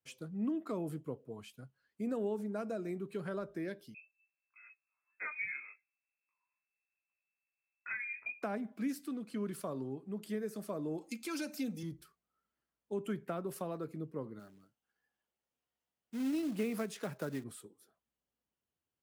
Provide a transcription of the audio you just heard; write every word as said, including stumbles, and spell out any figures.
nunca houve proposta e não houve nada além do que eu relatei aqui. Está implícito no que Uri falou, no que Anderson falou e que eu já tinha dito, ou tuitado ou falado aqui no programa. Ninguém vai descartar Diego Souza.